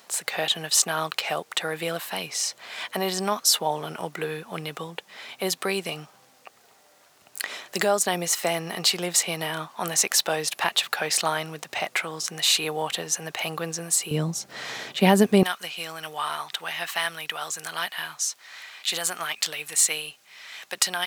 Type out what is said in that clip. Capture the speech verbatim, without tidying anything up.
the curtain of snarled kelp to reveal a face, and it is not swollen or blue or nibbled. It is breathing. The girl's name is Fen, and she lives here now, on this exposed patch of coastline with the petrels and the shearwaters and the penguins and the seals. She hasn't been up the hill in a while to where her family dwells in the lighthouse. She doesn't like to leave the sea, but tonight